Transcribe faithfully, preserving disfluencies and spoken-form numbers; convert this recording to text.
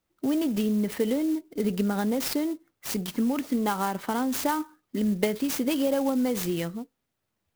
win i d-yenneflen deg imeɣnasen seg tmurt-nneɣ ɣer Fransa lembat-is d agraw amaziɣ.